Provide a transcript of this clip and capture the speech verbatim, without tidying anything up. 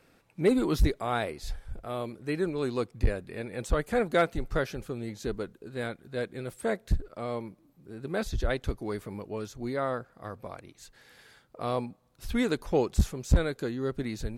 maybe it was the eyes. Um, they didn't really look dead. And, and so I kind of got the impression from the exhibit that, that in effect, um, the message I took away from it was, we are our bodies. Um, three of the quotes from Seneca, Euripides, and